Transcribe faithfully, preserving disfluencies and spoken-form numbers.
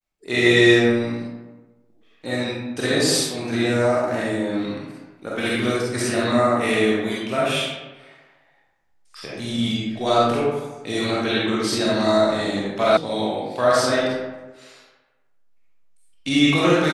Eh, en tres pondría eh, la película que se llama eh, Whiplash. Sí. Y cuatro, eh, una película que se llama eh, Para- o Parasite. Y con respecto